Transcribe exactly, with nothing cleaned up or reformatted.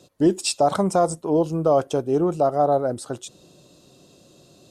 Бид ч дархан цаазад ууландаа очоод эрүүл агаараар амьсгалж